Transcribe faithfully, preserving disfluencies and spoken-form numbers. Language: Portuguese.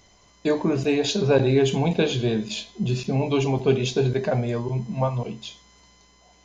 "Eu cruzei estas areias muitas vezes?", disse um dos motoristas de camelo uma noite.